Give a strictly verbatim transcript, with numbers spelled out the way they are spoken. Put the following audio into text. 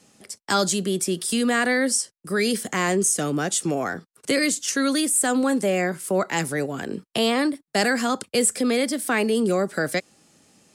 L G B T Q matters, grief, and so much more. There is truly someone there for everyone. And BetterHelp is committed to finding your perfect